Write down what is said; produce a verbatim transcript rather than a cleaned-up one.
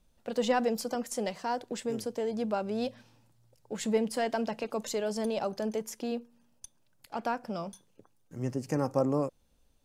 Protože já vím, co tam chci nechat, už vím, hmm. co ty lidi baví, už vím, co je tam tak jako přirozený, autentický a tak, no. Mě teďka napadlo,